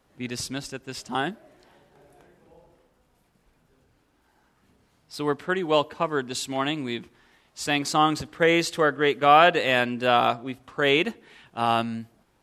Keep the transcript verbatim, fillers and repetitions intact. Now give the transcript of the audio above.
be dismissed at this time. So we're pretty well covered this morning. We've sang songs of praise to our great God, and uh, we've prayed. Um,